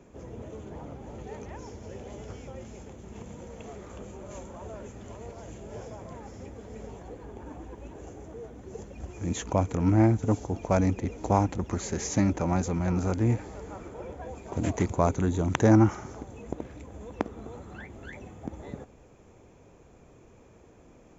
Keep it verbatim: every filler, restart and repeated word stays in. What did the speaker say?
vinte e quatro metros, com quarenta e quatro por sessenta mais ou menos ali. quarenta e quatro de antena.